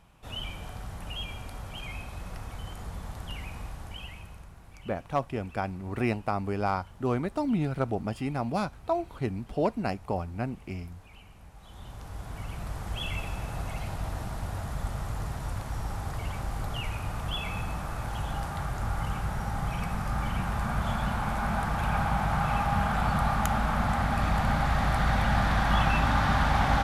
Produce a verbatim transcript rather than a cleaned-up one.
แบบเท่าเทียมกันเรียงตามเวลาโดยไม่ต้องมีระบบมาชี้นำว่าต้องเห็นโพสต์ไหนก่อนนั่นเอง